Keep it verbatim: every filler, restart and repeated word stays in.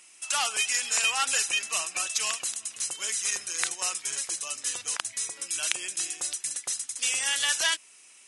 Wengine wamevimba macho, wengine wamevimba midomo. Mna nini? Ni elebe